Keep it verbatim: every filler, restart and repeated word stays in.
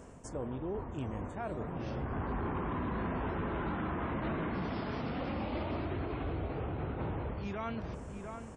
اسلامی رو ایمن‌تر بکنه. ایران ایران